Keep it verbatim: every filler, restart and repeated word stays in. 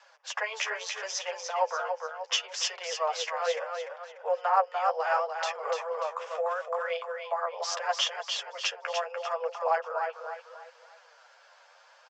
Strangers visiting Melbourne, the chief city of Australia, will not be allowed to overlook four great marble statues which adorn the public library.